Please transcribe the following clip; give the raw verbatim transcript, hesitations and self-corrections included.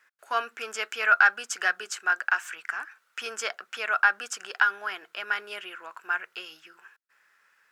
Kuom pinje piero abich gabich mag Afrika, pinje piero abich gi ang'wen ema nie riwruok mar A U.